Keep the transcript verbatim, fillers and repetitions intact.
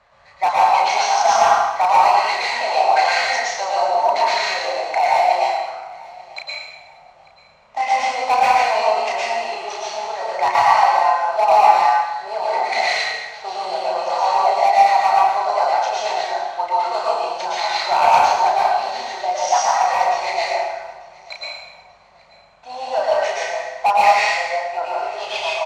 然后也是香，然后还有一点点我们自己的文物产是有点改在里面。但是因为刚刚是没有一个身体力行或者是感爱呀、药呀，没有任何所以也没有操作。但是他刚刚说的这些人，我就特别的印象深刻，而且我们一直在想他的这些人。第一个就是当时有一个弟兄，